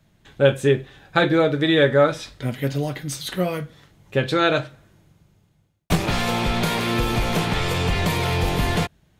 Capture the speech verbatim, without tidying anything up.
That's it. Hope you liked the video, guys. Don't forget to like and subscribe. Catch you later.